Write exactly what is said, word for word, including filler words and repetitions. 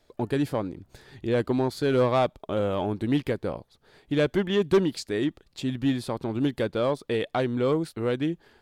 en Californie. Il a commencé le rap euh, en deux mille quatorze. Il a publié deux mixtapes, Chill Bill sorti en deux mille quatorze et I'm Lost Ready